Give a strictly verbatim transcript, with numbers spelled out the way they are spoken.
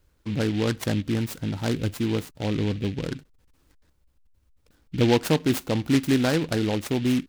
by world champions and high achievers all over the world. The workshop is completely live. I will also be